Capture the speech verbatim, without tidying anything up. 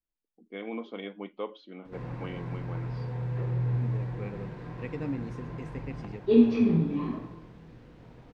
Tienen unos sonidos muy tops y unas letras muy, muy buenas. De acuerdo. Mira que también hice este ejercicio con,